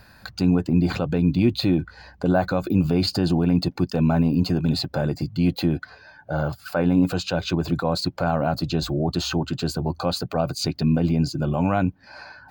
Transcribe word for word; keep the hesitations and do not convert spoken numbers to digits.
within Diglabeng due to the lack of investors willing to put their money into the municipality due to uh, failing infrastructure with regards to power outages, water shortages that will cost the private sector millions in the long run.